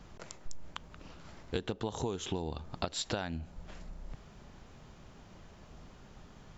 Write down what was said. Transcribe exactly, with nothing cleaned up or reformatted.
Это плохое слово, отстань.